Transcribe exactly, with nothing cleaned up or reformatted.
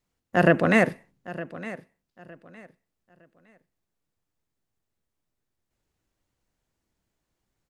A reponer, a reponer, a reponer, a reponer.